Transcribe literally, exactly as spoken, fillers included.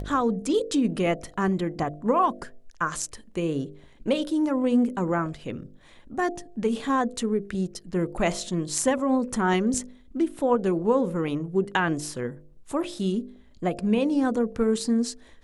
"How did you get under that rock?" asked they, making a ring around him. But they had to repeat their question several times before the Wolverine would answer, for he, like many other persons,